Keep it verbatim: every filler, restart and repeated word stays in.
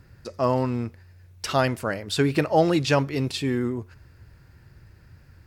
own time frame. So he can only jump into